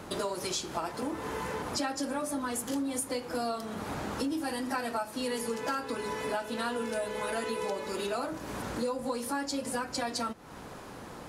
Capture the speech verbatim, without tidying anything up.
douăzeci și patru. Ceea ce vreau să mai spun este că, indiferent care va fi rezultatul la finalul numărării voturilor, eu voi face exact ceea ce am